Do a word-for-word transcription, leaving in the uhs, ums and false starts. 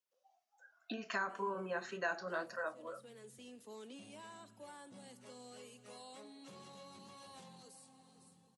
Il capo mi ha affidato un altro lavoro. Suenan sinfonías cuando estoy con vos.